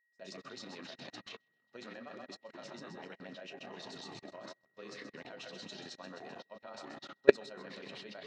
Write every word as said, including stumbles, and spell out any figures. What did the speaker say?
that is increasingly impacting. Please remember, this podcast is not a recommendation or business advice. Please, you're encouraged to listen to the disclaimer at the end of the podcast. Please also remember to leave your feedback